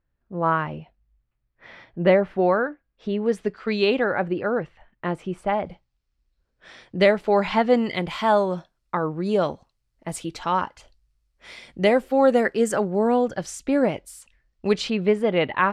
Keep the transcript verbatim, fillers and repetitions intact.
Lie. Therefore, he was the creator of the earth, as he said. Therefore, heaven and hell are real, as he taught. Therefore, there is a world of spirits, which he visited after